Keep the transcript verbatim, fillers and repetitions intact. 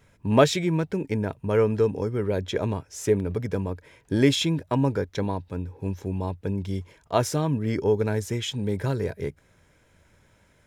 ꯃꯁꯤꯒꯤ ꯃꯇꯨꯡ ꯏꯟꯅ ꯃꯔꯣꯝꯗꯣꯝ ꯑꯣꯏꯕ ꯔꯥꯖ꯭ꯌ ꯑꯃ ꯁꯦꯝꯅꯕꯒꯤꯗꯃꯛ ꯂꯤꯁꯤꯡ ꯑꯃꯒ ꯆꯃꯥꯄꯟ ꯍꯨꯝꯐꯨ ꯃꯥꯄꯟꯒꯤ ꯑꯁꯥꯝ ꯔꯤꯑꯣꯔꯒꯅꯥꯏꯖꯦꯁꯟ ꯃꯦꯘꯥꯂꯌꯥ ꯑꯦꯛ